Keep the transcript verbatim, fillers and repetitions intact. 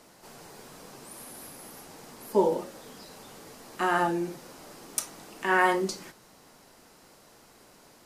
four. Um, and